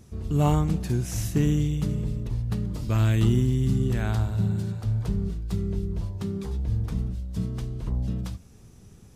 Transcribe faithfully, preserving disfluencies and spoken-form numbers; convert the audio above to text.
Long to see Bahia.